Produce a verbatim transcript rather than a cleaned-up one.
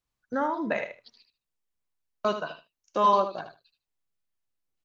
No, hombre, total, total.